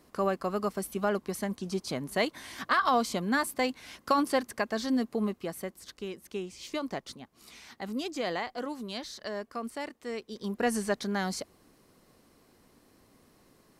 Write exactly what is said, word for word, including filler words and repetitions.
Kołajkowego Festiwalu Piosenki Dziecięcej, a o osiemnastej koncert Katarzyny Pumy Piaseckiej świątecznie. W niedzielę również koncerty i imprezy zaczynają się